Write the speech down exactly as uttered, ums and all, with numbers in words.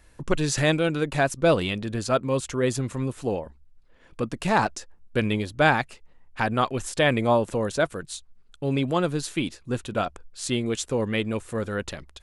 put his hand under the cat's belly and did his utmost to raise him from the floor. But the cat, bending his back, had, notwithstanding all Thor's efforts, only one of his feet lifted up, seeing which Thor made no further attempt.